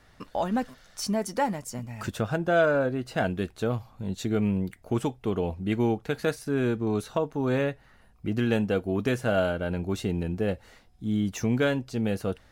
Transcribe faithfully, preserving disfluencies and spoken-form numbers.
얼마 지나지도 않았잖아요. 그렇죠. 한 달이 채 안 됐죠. 지금 고속도로 미국 텍사스부 서부의 미들랜드하고 오데사라는 곳이 있는데 이 중간쯤에서